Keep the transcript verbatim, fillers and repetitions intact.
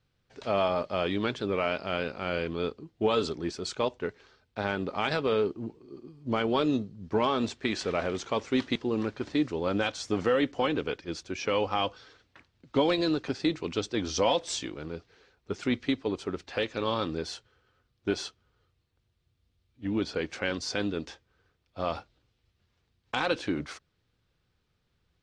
Uh, uh, you mentioned that I, I I'm a, was at least a sculptor, and I have a my one bronze piece that I have is called Three People in the Cathedral, and that's the very point of it, is to show how going in the cathedral just exalts you, and the, the three people have sort of taken on this this you would say transcendent uh, attitude.